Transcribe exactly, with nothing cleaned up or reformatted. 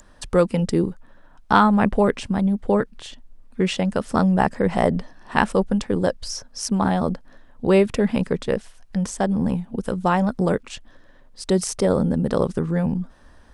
broke into. "Ah, my porch, my new porch." Grushenka flung back her head, half opened her lips, smiled, waved her handkerchief, and suddenly, with a violent lurch, stood still in the middle of the room.